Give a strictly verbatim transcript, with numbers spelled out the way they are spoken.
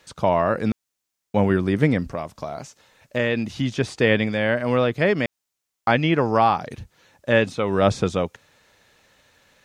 car in the, when we were leaving improv class, and he's just standing there, and we're like, hey, man, I need a ride. And so Russ says, okay.